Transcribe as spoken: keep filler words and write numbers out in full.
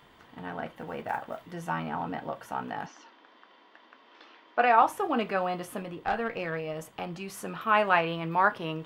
And I like the way that look, design element looks on this. But I also want to go into some of the other areas and do some highlighting and marking